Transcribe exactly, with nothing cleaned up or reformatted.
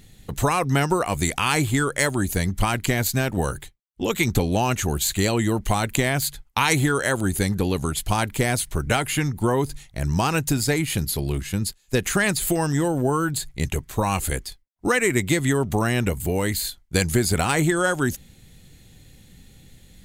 a proud member of the I Hear Everything Podcast Network. Looking to launch or scale your podcast? I Hear Everything delivers podcast production, growth, and monetization solutions that transform your words into profit. Ready to give your brand a voice? Then visit I Hear Everything.